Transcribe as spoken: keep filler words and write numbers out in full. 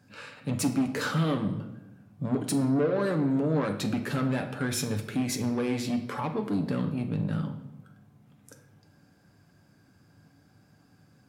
And to become, to more and more to become that person of peace in ways you probably don't even know.